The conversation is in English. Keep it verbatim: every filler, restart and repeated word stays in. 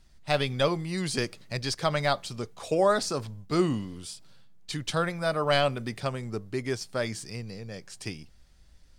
having no music and just coming out to the chorus of boos to turning that around and becoming the biggest face in N X T.